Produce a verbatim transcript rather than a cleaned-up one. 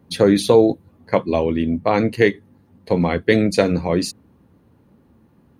脆酥及榴槤班戟同埋冰鎮海鮮